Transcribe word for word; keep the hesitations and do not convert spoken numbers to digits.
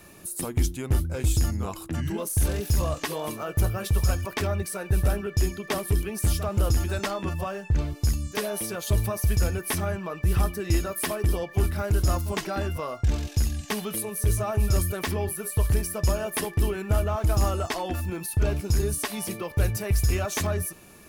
Das zeig ich dir in echten Nacht. Du hast safe verloren, Alter, reicht doch einfach gar nichts ein. Denn dein Rap, den du da so bringst, ist Standard wie der Name, weil der ist ja schon fast wie deine Zeilen, Mann. Die hatte jeder Zweite, obwohl keine davon geil war. Du willst uns hier sagen, dass dein Flow sitzt, doch klingst dabei, als ob du in einer Lagerhalle aufnimmst. Battle ist easy, doch dein Text eher scheiße.